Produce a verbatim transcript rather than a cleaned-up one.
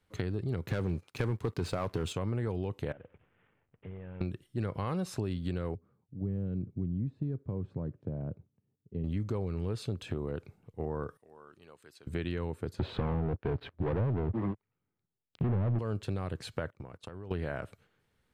okay, that, you know, Kevin, Kevin put this out there, so I'm going to go look at it. And, you know, honestly, you know, when, when you see a post like that and you go and listen to it, or, or, you know, if it's a video, if it's a song, if it's whatever, you know, I've learned to not expect much. I really have.